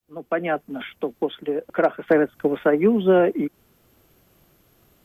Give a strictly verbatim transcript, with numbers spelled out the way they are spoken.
Ну, понятно, что после краха Советского Союза и